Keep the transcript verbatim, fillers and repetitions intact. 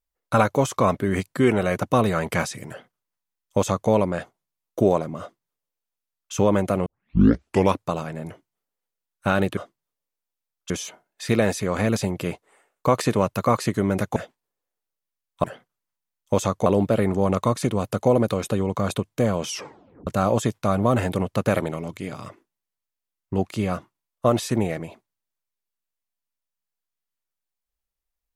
Älä koskaan pyyhi kyyneleitä paljain käsin. Osa kolme. Kuolema. Suomentanut Muttu Lappalainen. Äänitys. Silensio Helsinki. kaksituhattakaksikymmentäkolme. Osa alun perin vuonna kaksituhattakolmetoista julkaistu teos. Tämä osittain vanhentunutta terminologiaa. Lukija Anssi Niemi.